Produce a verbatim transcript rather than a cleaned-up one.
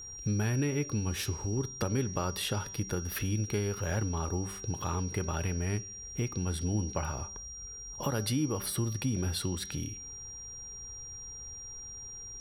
میں نے ایک مشہور تمل بادشاہ کی تدفین کے غیر معروف مقام کے بارے میں ایک مضمون پڑھا اور عجیب افسردگی محسوس کی۔